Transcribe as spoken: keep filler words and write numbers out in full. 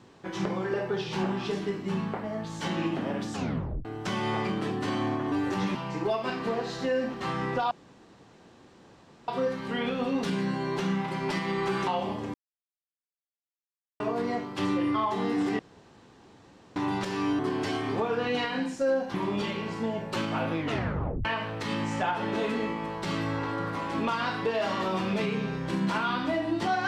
Oh la passion, je te dis merci, merci. See what my question, talk it through. Oh, it always is. Well, the answer makes me stop me, my Bellamy. I'm in love.